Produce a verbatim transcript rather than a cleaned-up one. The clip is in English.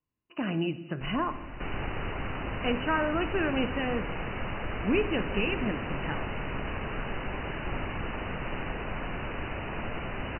This guy needs some help. And Charlie looks at him and he says, we just gave him some help.